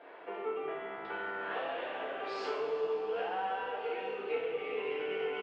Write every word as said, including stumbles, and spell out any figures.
So glad you came.